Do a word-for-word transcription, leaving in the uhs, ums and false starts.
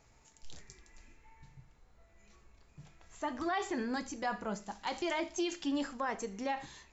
Согласен, но тебя просто оперативки не хватит для